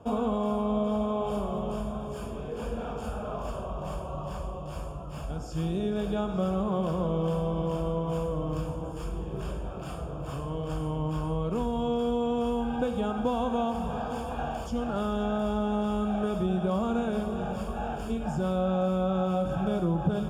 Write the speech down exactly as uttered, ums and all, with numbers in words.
نسيل جنبران روم بگم بابا چون ام بیداره این زخم رو پل